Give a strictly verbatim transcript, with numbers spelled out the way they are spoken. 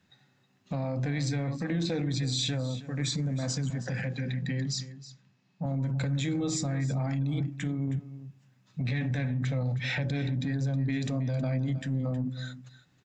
Uh, there is a producer which is uh, producing the message with the header details. On the consumer side, I need to get that uh, header details, and based on that, I need to you know